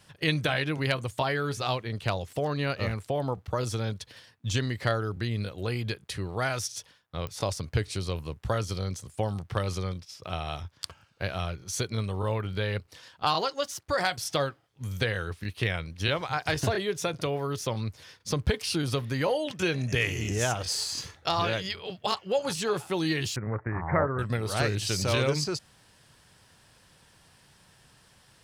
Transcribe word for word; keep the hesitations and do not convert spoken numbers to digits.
indicted. We have the fires out in California oh. and former President Jimmy Carter being laid to rest. I uh, saw some pictures of the presidents, the former presidents, uh, uh, sitting in the row today. Uh, let, let's perhaps start there if you can, Jim. I, I saw you had sent over some some pictures of the olden days. Yes. Uh, yeah. you, what was your affiliation with the Carter administration, right. so Jim? This is